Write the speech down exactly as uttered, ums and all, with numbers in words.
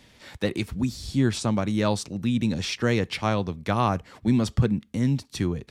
that if we hear somebody else leading astray a child of God, we must put an end to it.